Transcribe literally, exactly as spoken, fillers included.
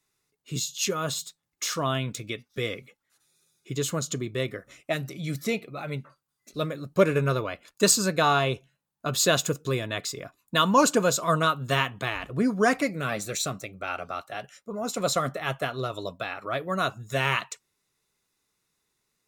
He's just trying to get big. He just wants to be bigger. And you think, I mean, let me put it another way. This is a guy obsessed with pleonexia. Now, most of us are not that bad. We recognize there's something bad about that, but most of us aren't at that level of bad, right? We're not that